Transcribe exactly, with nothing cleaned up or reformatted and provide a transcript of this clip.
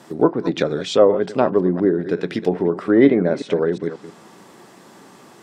work with each other. So it's not really weird that the people who are creating that story would